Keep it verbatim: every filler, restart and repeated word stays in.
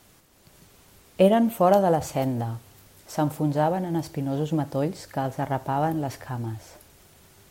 Eren fora de la senda; s'enfonsaven en espinosos matolls que els arrapaven les cames.